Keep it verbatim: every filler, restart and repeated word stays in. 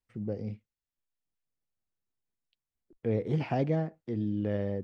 المفروض بقى ايه؟ آه، ايه الحاجة اللي